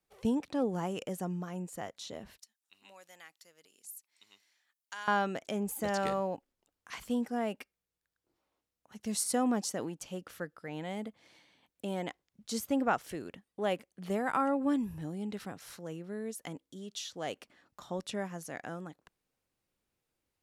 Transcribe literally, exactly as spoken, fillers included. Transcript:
think delight is a mindset shift mm-hmm. more than activities. Mm-hmm. Um, and so I think like, like there's so much that we take for granted, and just think about food. Like there are one million different flavors, and each like culture has their own like